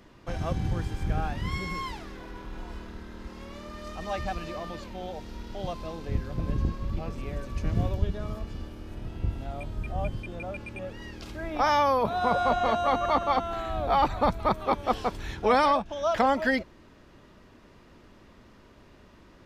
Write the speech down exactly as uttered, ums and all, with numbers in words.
Went up towards the sky. I'm like having to do almost full, full up elevator on this. Keep the air. Trim all the way down? No. Oh shit! Oh shit! Street. Oh! Oh! Well, concrete.